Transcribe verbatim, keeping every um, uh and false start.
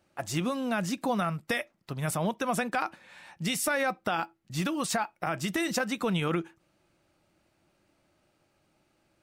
自分が事故なんてと皆さん思ってませんか？実際あった自動車、あ、自転車事故による